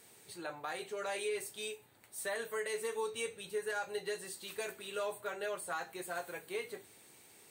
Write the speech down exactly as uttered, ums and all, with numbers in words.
लंबाई चौड़ाई है इसकी, सेल्फ एडेसिव होती है, पीछे से आपने जस्ट स्टिकर पील ऑफ करने और साथ के साथ रख के